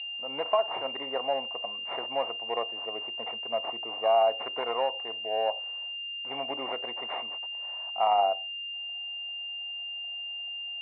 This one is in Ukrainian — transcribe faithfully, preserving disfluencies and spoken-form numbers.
Не факт, що Андрій Ярмоленко там ще зможе поборотись за вихід на чемпіонат світу за чотири роки, бо йому буде вже тридцять шість. А